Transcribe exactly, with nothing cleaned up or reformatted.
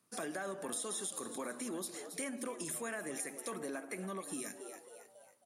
respaldado por socios corporativos dentro y fuera del sector de la tecnología.